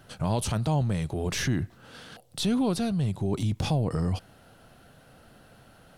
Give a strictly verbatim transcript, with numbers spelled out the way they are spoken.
然后传到美国去，结果在美国一炮而红。